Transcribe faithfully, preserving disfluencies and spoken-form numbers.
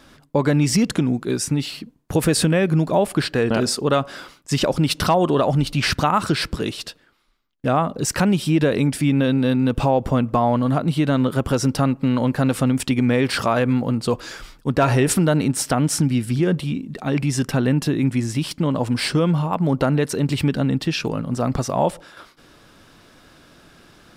organisiert genug ist, nicht professionell genug aufgestellt ja. ist oder sich auch nicht traut oder auch nicht die Sprache spricht. Ja, es kann nicht jeder irgendwie eine, eine PowerPoint bauen und hat nicht jeder einen Repräsentanten und kann eine vernünftige Mail schreiben und so. Und da helfen dann Instanzen wie wir, die all diese Talente irgendwie sichten und auf dem Schirm haben und dann letztendlich mit an den Tisch holen und sagen, pass auf,